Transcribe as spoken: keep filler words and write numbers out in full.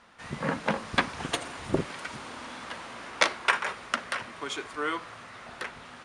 Push it through.